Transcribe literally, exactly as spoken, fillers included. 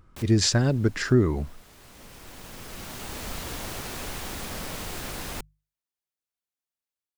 It is sad but true.